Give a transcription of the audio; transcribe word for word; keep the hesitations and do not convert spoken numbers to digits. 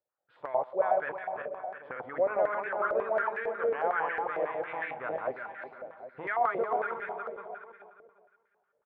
Soft puppet. So if you want to know what it really is, now I have a guy. He always